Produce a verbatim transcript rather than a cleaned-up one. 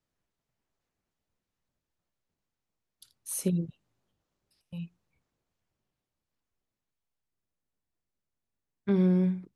Sim, sim. Hum.